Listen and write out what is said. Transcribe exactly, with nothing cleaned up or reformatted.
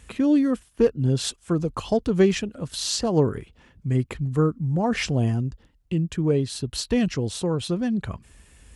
peculiar fitness for the cultivation of celery may convert marshland into a substantial source of income.